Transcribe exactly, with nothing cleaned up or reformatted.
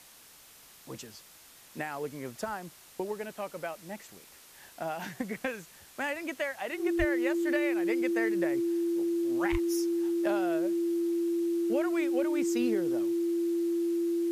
which is now looking at the time, what we're going to talk about next week. Uh, because, man, I didn't get there. I didn't get there yesterday, and I didn't get there today. Rats. Uh, what do we, what do we see here, though?